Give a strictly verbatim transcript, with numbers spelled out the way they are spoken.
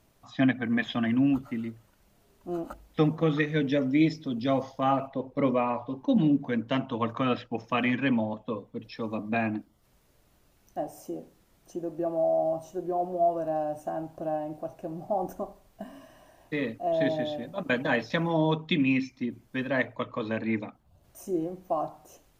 per me sono inutili. Mm. Sono cose che ho già visto, già ho fatto, ho provato. Comunque intanto qualcosa si può fare in remoto, perciò va bene. Eh sì, ci dobbiamo, ci dobbiamo muovere sempre in qualche modo. Sì, sì, sì, sì. Eh, Vabbè, dai, siamo ottimisti, vedrai che qualcosa arriva. sì, infatti.